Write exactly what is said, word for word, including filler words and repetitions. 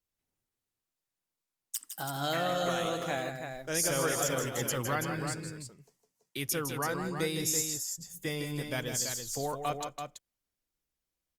Oh, right. okay. okay. I think so it's, a, it's, it's a run. run it's a run-based thing that is for up. up